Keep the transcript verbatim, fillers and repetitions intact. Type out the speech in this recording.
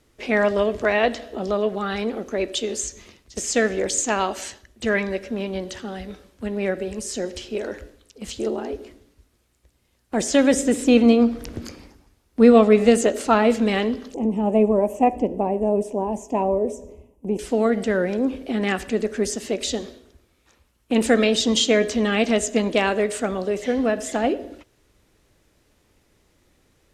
Prepare a little bread, a little wine, or grape juice to serve yourself during the communion time when we are being served here, if you like. Our service this evening, we will revisit five men and how they were affected by those last hours before, during, and after the crucifixion. Information shared tonight has been gathered from a Lutheran website.